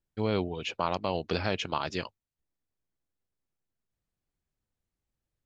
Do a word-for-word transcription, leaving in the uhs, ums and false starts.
因为我吃麻辣拌，我不太爱吃麻酱。